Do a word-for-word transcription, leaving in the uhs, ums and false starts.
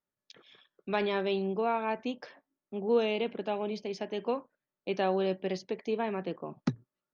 Baina behingoagatik gu ere protagonista izateko eta gure perspektiba emateko.